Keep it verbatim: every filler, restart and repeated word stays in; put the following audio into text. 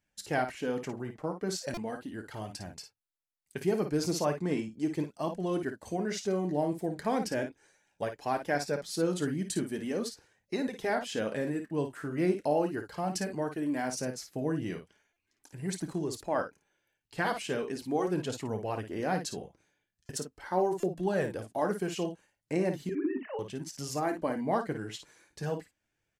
Capsho to repurpose and market your content. If you have a business like me, you can upload your cornerstone long-form content, like podcast episodes or YouTube videos, into Capsho, and it will create all your content marketing assets for you. And here's the coolest part. Capsho is more than just a robotic A I tool. It's a powerful blend of artificial and human intelligence designed by marketers to help